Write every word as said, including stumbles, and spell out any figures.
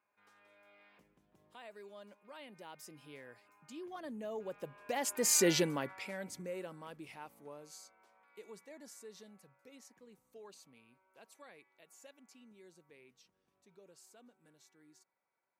Hi everyone, Ryan Dobson here. Do you want to know what the best decision my parents made on my behalf was? It was their decision to basically force me, that's right, at seventeen years of age, to go to Summit Ministries